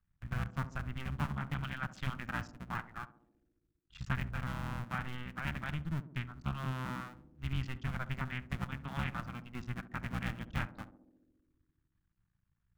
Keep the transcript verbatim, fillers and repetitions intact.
per forza di dire un po' come abbiamo le relazioni tra esseri umani, no? Ci sarebbero vari, magari vari gruppi, non sono divisi geograficamente come noi, ma sono divisi per categoria di oggetto.